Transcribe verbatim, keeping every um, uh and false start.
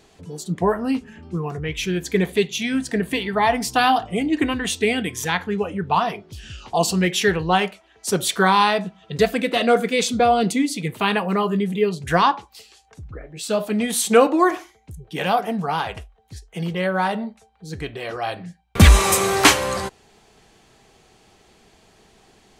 Most importantly, we want to make sure that it's going to fit you, it's going to fit your riding style, and you can understand exactly what you're buying. Also, make sure to like, subscribe, and definitely get that notification bell on too so you can find out when all the new videos drop. Grab yourself a new snowboard, get out and ride. Any day of riding is a good day of riding.